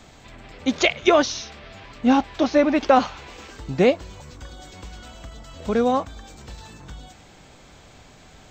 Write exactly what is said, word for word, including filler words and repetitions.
いけ、よし、やっとセーブできた。で、これは